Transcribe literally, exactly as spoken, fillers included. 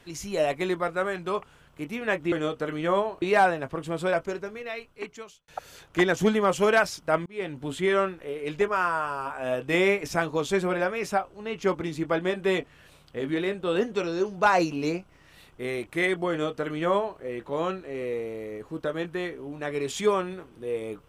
policía de aquel departamento que tiene una actividad, bueno, terminó en las próximas horas, pero también hay hechos que en las últimas horas también pusieron eh, el tema eh, de San José sobre la mesa, un hecho principalmente eh, violento dentro de un baile eh, que, bueno, terminó eh, con eh, justamente una agresión eh,